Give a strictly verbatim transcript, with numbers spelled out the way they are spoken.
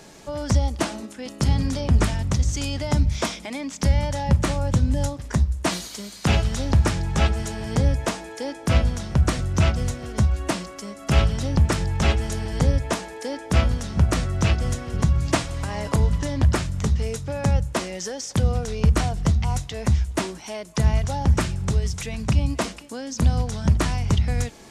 And I'm pretending not to see them, and instead I pour the milk. I open up the paper, there's a story of an actor who had died while he was drinking. It was no one I had heard.